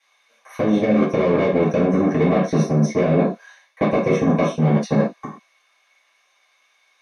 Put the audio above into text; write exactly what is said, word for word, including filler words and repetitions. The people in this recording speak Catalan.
Fa lligada tota l'obra al voltant d'un crim existencial que pateix un personatge.